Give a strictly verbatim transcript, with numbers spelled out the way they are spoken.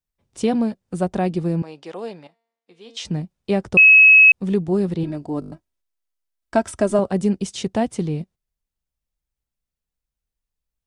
Темы, затрагиваемые героями, вечны и актуальны в любое время года. Как сказал один из читателей,